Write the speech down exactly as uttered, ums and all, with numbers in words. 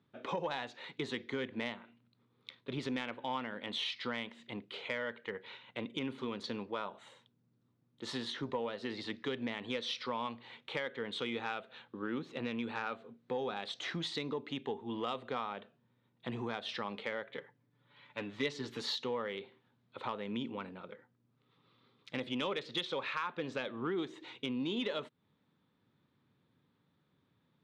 Boaz is a good man, that he's a man of honor and strength and character and influence and wealth. This is who Boaz is. He's a good man. He has strong character. And so you have Ruth and then you have Boaz, two single people who love God and who have strong character. And this is the story of how they meet one another. And if you notice, it just so happens that Ruth, in need of